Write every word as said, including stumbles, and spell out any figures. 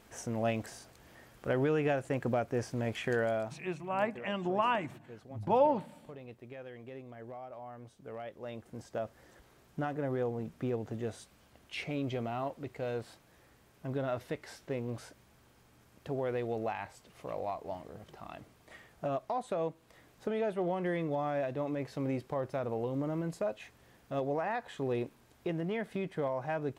and lengths. But I really got to think about this and make sure uh, is light and life. Both putting it together and getting my rod arms the right length and stuff. Not going to really be able to just change them out because I'm going to affix things to where they will last for a lot longer of time. Uh, also, some of you guys were wondering why I don't make some of these parts out of aluminum and such. Uh, well, actually, in the near future, I'll have the